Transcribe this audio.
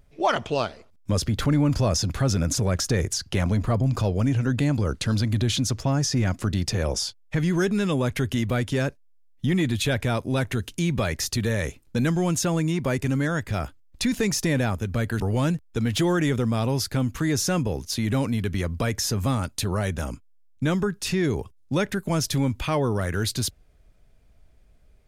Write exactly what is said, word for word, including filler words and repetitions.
What a play. Must be twenty-one plus and present in select states. Gambling problem? Call one eight hundred gambler. Terms and conditions apply. See app for details. Have you ridden an electric e-bike yet? You need to check out Lectric E-Bikes today, the number one selling e-bike in America. Two things stand out that bikers, for one, the majority of their models come pre-assembled, so you don't need to be a bike savant to ride them. Number two, Lectric wants to empower riders to